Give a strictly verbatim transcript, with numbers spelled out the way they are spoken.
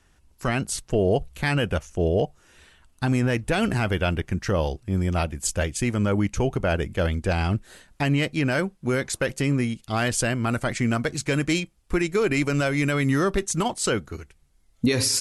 France four, Canada four. I mean, they don't have it under control in the United States, even though we talk about it going down. And yet, you know, we're expecting the I S M manufacturing number is going to be pretty good, even though, you know, in Europe, it's not so good. Yes,